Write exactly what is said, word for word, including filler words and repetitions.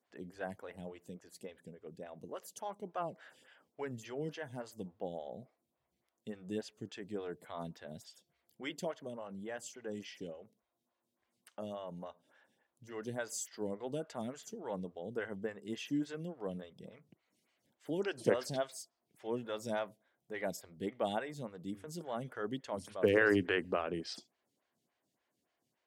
exactly how we think this game's going to go down. But let's talk about when Georgia has the ball in this particular contest. We talked about on yesterday's show, um, Georgia has struggled at times to run the ball. There have been issues in the running game. Florida does have Florida does have they got some big bodies on the defensive line. Kirby talked about very this. big bodies.